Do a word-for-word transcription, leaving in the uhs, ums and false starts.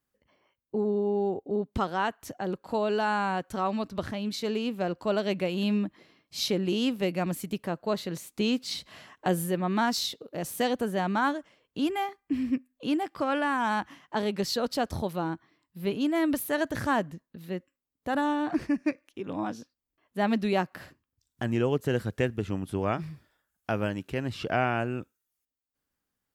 הוא, הוא פרט על כל הטראומות בחיים שלי, ועל כל הרגעים שלי, וגם עשיתי קעקוע של סטיץ', אז זה ממש, הסרט הזה אמר, הנה, הנה כל הרגשות שאת חובה, והנה הם בסרט אחד, וטדה, כאילו ממש, זה היה מדויק. אני לא רוצה לחטט בשום צורה, אבל אני כן אשאל,